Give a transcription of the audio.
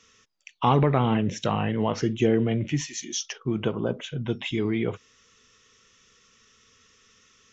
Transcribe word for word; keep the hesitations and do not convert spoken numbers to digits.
Albert Einstein was a German physicist who developed the theory of